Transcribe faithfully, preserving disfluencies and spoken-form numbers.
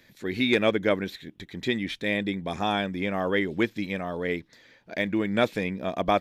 for he and other governors to continue standing behind the N R A or with the N R A and doing nothing uh, about